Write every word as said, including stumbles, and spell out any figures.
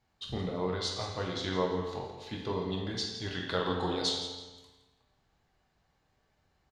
Fundadores han fallecido Adolfo Fito Domínguez y Ricardo Collazo.